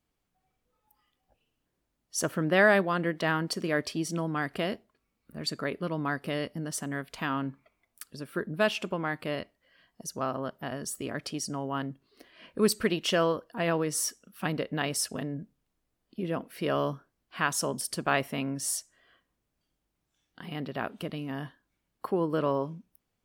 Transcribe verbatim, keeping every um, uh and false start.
So from there, I wandered down to the artisanal market. There's a great little market in the center of town. There's a fruit and vegetable market as well as the artisanal one. It was pretty chill. I always find it nice when you don't feel hassled to buy things. I ended up getting a cool little